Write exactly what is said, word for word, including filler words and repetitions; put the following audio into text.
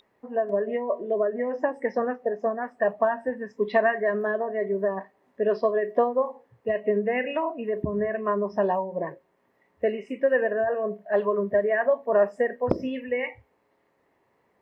Las valió, lo valiosas que son las personas capaces de escuchar al llamado de ayudar, pero sobre todo de atenderlo y de poner manos a la obra. Felicito de verdad al, al voluntariado por hacer posible